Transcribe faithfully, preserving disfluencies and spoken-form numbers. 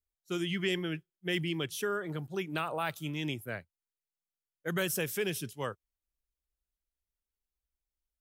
so that you be, may be mature and complete, not lacking anything. Everybody say, finish its work.